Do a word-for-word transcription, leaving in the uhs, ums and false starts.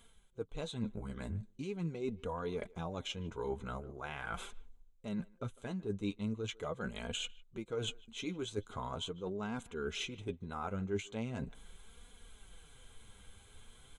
The peasant women even made Darya Alexandrovna laugh and offended the English governess because she was the cause of the laughter she did not understand.